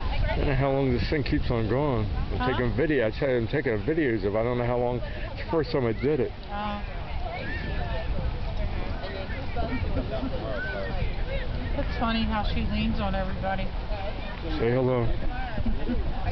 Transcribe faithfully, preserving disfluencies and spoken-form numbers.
I don't know how long this thing keeps on going. I'm huh? taking video. I tell you, I'm taking videos of it. I don't know how long. It's the first time I did it. Oh. It's funny how she leans on everybody. Say hello.